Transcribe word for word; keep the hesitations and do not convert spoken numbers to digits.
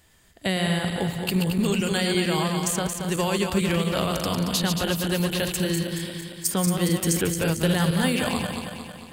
eh, och mot mullorna i Iran. Så att det var ju på grund av att de kämpade för demokrati som vi till slut behövde lämna Iran.